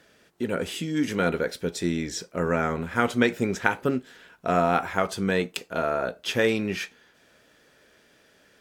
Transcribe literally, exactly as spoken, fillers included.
you know, a huge amount of expertise around how to make things happen, uh, how to make uh, change